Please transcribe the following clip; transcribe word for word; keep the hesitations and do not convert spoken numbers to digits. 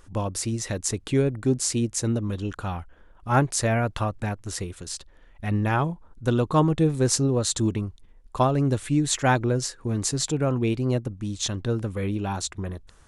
Bobbsies had secured good seats in the middle car. Aunt Sarah thought that the safest. And now the locomotive whistle was tooting, calling the few stragglers who insisted on waiting at the beach until the very last minute.